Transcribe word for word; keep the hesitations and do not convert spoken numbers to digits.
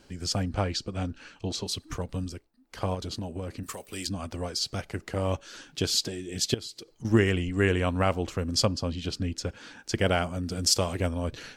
the same pace, but then all sorts of problems. The car just not working properly. He's not had the right spec of car. Just it's just really, really unravelled for him. And sometimes you just need to to get out and, and start again. And I